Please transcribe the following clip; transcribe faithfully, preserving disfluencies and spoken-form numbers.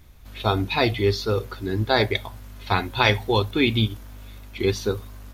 反派角色可能代表反派或对立角色。